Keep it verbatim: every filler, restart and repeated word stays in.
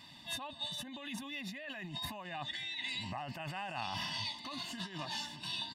Co symbolizuje zieleń twoja? Baltazara. Skąd przybywasz?